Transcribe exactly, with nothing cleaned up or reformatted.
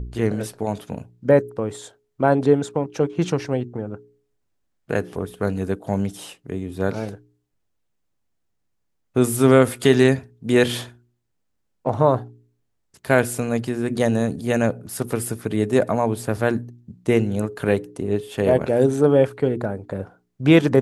James Bond mu? Bad Boys. Ben James Bond çok hiç hoşuma gitmiyordu. Bad Boys bence de komik ve güzel. Aynen. Hızlı ve Öfkeli bir. Aha. Karşısındaki de gene gene sıfır sıfır yedi ama bu sefer Daniel Craig diye şey Yok var. Ya, Hızlı ve Öfkeli kanka. Bir de